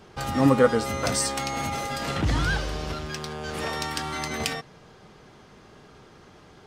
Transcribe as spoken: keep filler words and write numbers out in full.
Normal get up is the best.